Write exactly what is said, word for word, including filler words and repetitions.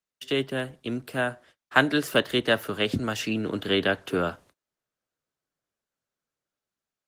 Angestellter, Imker, Handelsvertreter für Rechenmaschinen und Redakteur.